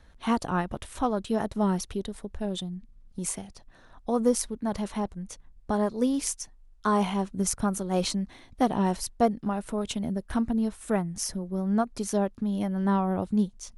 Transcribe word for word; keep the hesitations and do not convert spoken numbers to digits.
"Had I but followed your advice, beautiful Persian," he said, "all this would not have happened. But at least I have this consolation, that I have spent my fortune in the company of friends who will not desert me in an hour of need.